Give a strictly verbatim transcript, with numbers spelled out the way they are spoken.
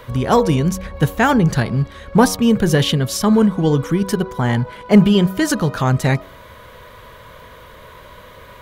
The Eldians, the founding Titan, must be in possession of someone who will agree to the plan and be in physical contact